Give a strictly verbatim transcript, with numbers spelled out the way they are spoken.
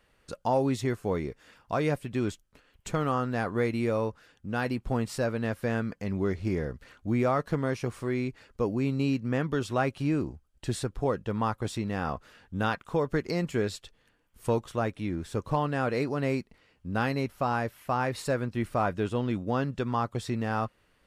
It's always here for you. All you have to do is turn on that radio, ninety point seven F M, and we're here. We are commercial free, but we need members like you to support Democracy Now!, not corporate interest, folks like you. So call now at eight one eight, nine eight five, five seven three five. There's only one Democracy Now!